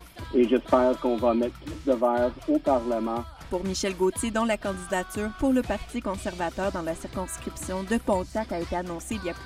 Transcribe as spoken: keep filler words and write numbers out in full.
Et j'espère qu'on va mettre plus de Verts au Parlement. Pour Michel Gauthier, dont la candidature pour le Parti conservateur dans la circonscription de Pontiac a été annoncée il y a